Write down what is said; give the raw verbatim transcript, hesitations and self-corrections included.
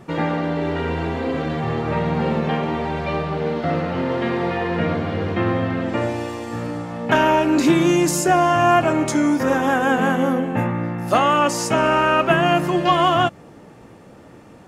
And he said unto them, the Sabbath